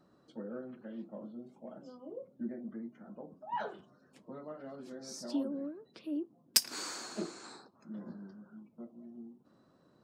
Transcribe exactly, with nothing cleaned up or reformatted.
Twitter and Penny poses class. No. You're getting big trouble. What about I was doing the Steel tape.